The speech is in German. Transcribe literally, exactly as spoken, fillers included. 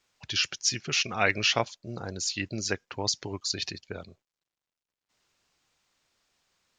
auch die spezifischen Eigenschaften eines jeden Sektors berücksichtigt werden.